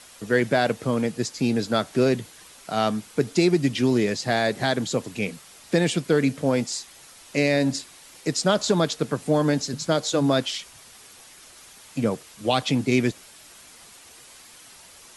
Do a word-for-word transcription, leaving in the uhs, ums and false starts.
a very bad opponent. This team is not good. Um, but David DeJulius had had himself a game. Finished with thirty points. And it's not so much the performance. It's not so much, you know, watching Davis